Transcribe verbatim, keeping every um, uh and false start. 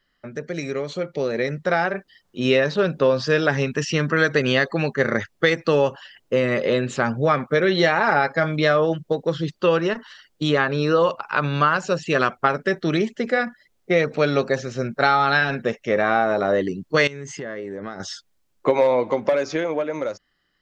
bastante peligroso el poder entrar y eso, entonces la gente siempre le tenía como que respeto eh, en San Juan, pero ya ha cambiado un poco su historia y han ido a- más hacia la parte turística que pues lo que se centraban antes, que era la delincuencia y demás. Como comparación igual en Brasil.